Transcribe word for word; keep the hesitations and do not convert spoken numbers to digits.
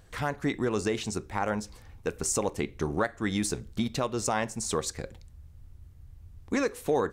concrete realizations of patterns that facilitate direct reuse of detailed designs and source code. We look forward